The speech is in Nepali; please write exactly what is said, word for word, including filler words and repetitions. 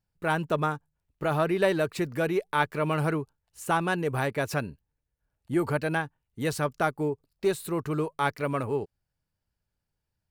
प्रान्तमा प्रहरीलाई लक्षित गरी आक्रमणहरू सामान्य भएका छन्, यो घटना यस हप्ताको तेस्रो ठुलो आक्रमण हो।